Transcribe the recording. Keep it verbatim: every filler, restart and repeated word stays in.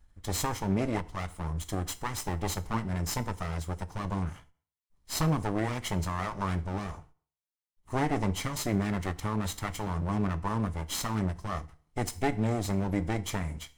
to social media platforms to express their disappointment and sympathize with the club owner. Some of the reactions are outlined below. Greater than Chelsea manager Thomas Tuchel on Roman Abramovich selling the club. It's big news and will be big change.